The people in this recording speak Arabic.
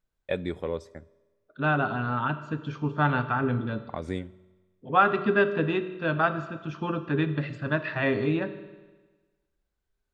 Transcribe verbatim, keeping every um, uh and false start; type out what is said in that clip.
ادي وخلاص يعني. لا لا، انا قعدت ست شهور فعلا اتعلم بجد. عظيم. وبعد كده ابتديت، بعد ست شهور ابتديت بحسابات حقيقية.